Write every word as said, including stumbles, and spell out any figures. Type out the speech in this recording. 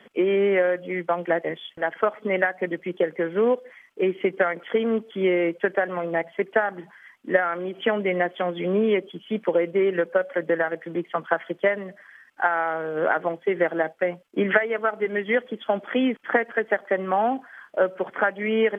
et euh, du Bangladesh. La force n'est là que depuis quelques jours et c'est un crime qui est totalement inacceptable. La mission des Nations Unies est ici pour aider le peuple de la République centrafricaine à euh, avancer vers la paix. Il va y avoir des mesures qui seront prises très très certainement euh, pour traduire